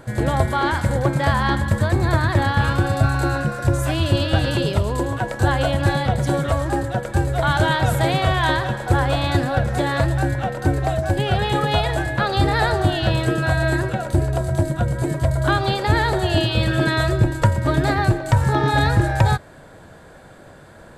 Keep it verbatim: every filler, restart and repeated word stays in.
loba budak kengarang siu lain curug alasea lain hujan liliwin angin-anginan angin-anginan benang